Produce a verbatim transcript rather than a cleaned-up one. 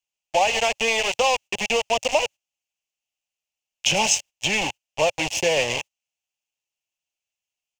why you're not getting the results if you do it once a month. Just do what we say